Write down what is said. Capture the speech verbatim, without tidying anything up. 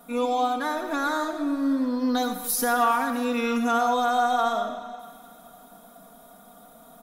ونهى النفس عن الهوى